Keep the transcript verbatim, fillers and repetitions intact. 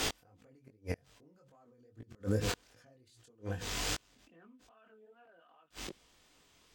படிக்கிறீங்க, உங்கள் பார்வையில் எப்படிப்படுது? ஹாரிஸ் சொல்லுங்களேன்.